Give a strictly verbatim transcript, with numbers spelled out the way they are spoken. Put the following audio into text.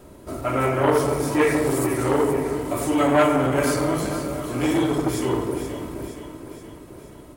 Ανανεώσαμε τη σχέση με τον μικρό, αφού λαμβάνουμε μέσα μας τον ίδιο τον Χριστό.